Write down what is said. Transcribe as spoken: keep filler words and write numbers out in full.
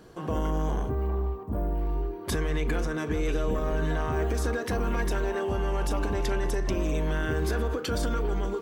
Too many girls and I be the one night. Pissed at the top of my tongue and the women were talking, they turn into demons. Never put trust in a woman who